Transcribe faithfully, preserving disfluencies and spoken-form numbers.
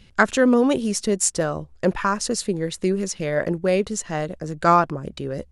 After a moment he stood still and passed his fingers through his hair and waved his head as a god might do it.